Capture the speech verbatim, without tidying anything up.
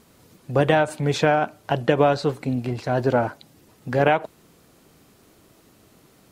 badaaf mishaa adda baasuuf gingilchaa jira. Garaa